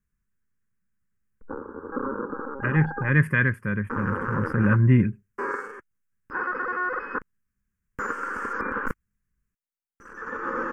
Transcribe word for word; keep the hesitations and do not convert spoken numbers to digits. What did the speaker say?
عرفت عرفت عرفت عرفت عرفت خلاص، القنديل.